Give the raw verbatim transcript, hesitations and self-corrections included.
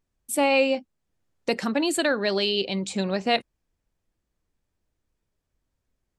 say the companies that are really in tune with it